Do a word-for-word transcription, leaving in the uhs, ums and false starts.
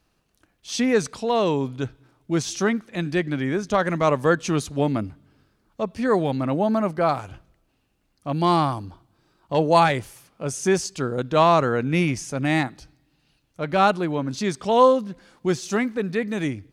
She is clothed with strength and dignity. This is talking about a virtuous woman, a pure woman, a woman of God, a mom, a wife, a sister, a daughter, a niece, an aunt, a godly woman. She is clothed with strength and dignity.